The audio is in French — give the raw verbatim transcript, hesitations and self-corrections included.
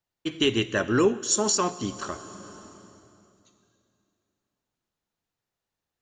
La majorité des tableaux sont sans titre.